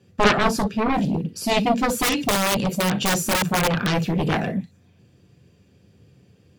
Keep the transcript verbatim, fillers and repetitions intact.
but are also peer-reviewed, so you can feel safe knowing it's not just some format I threw together.